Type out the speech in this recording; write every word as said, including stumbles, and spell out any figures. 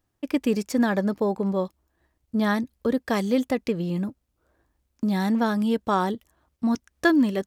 ക്ക് തിരിച്ചു നടന്നു പോകുമ്പോ ഞാൻ ഒരു കല്ലിൽ തട്ടി വീണു. ഞാൻ വാങ്ങിയ പാൽ മൊത്തം നിലത്തു.